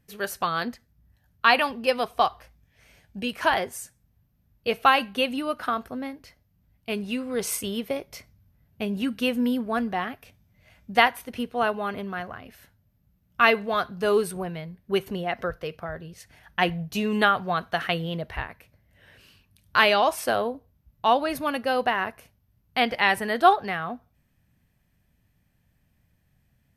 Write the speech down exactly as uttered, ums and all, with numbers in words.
respond, I don't give a fuck. Because if I give you a compliment and you receive it and you give me one back, that's the people I want in my life. I want those women with me at birthday parties. I do not want the hyena pack. I also always want to go back, and as an adult now,